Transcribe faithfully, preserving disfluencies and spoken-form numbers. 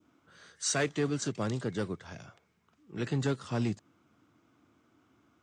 Side table से पानी का जग उठाया, लेकिन जग खाली था।